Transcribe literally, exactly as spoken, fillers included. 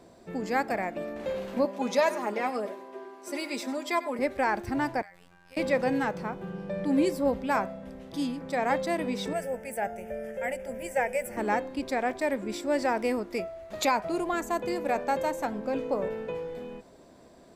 पूजा करावी व पूजा झाल्यावर श्री विष्णूच्या पुढे प्रार्थना करावी, हे जगन्नाथा, तुम्ही झोपलात की चराचर विश्व झोपी जाते आणि तुम्ही जागे झालात की चराचर विश्व जागे होते. चातुर्मासातील व्रताचा संकल्प